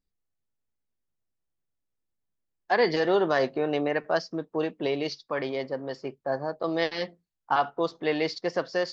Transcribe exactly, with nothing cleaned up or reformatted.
अरे जरूर भाई, क्यों नहीं। मेरे पास में पूरी प्लेलिस्ट पड़ी है। जब मैं सीखता था तो मैं आपको उस प्लेलिस्ट के सबसे